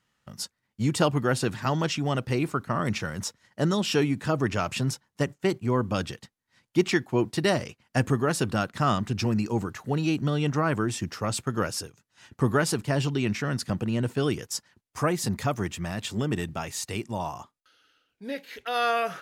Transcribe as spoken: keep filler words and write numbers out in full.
You tell Progressive how much you want to pay for car insurance, and they'll show you coverage options that fit your budget. Get your quote today at Progressive dot com to join the over twenty-eight million drivers who trust Progressive. Progressive Casualty Insurance Company and Affiliates. Price and coverage match limited by state law. Nick, uh,